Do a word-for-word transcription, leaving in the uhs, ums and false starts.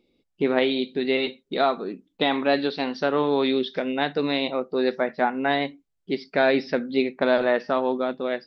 कि भाई तुझे अब कैमरा जो सेंसर हो वो यूज करना है तुम्हें, और तुझे पहचानना है कि इसका इस सब्जी का कलर ऐसा होगा तो ऐसा